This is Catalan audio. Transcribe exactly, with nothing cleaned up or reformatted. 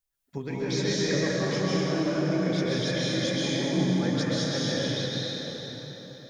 Podria ser que no fossis una autèntica espècie, sinó un complex d'espècies.